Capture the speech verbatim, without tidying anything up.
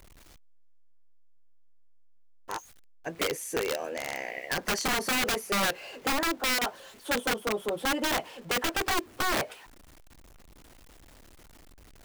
ですよね。私もそうです。で、なんか、そうそうそうそう、それで出かけて行って、